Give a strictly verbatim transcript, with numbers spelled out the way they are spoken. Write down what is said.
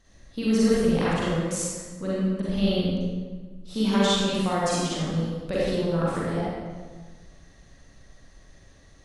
He was with me afterwards, when the pain, he hushed me far too gently, but he will not forget.